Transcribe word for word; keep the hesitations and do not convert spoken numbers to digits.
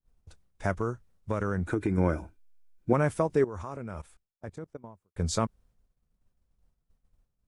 pepper, butter and cooking oil. When I felt they were hot enough, I took them off for consumption.